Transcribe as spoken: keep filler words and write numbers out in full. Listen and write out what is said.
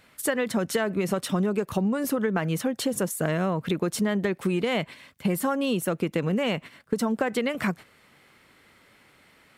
확산을 저지하기 위해서 저녁에 검문소를 많이 설치했었어요. 그리고 지난달 구 일에 대선이 있었기 때문에 그 전까지는 각